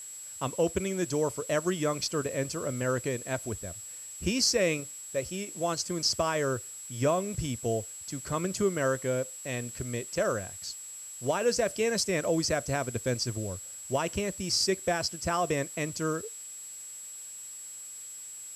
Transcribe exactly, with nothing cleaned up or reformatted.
I'm opening the door for every youngster to enter America and F with them. He's saying that he wants to inspire young people to come into America and commit terror acts. Why does Afghanistan always have to have a defensive war? Why can't these sick bastard Taliban enter